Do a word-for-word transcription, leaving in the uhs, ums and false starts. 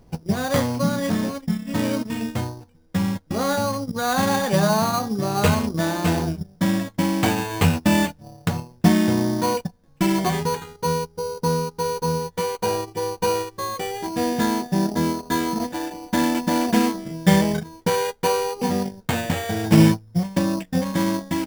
Not a funny, funny feeling, but right on my mind.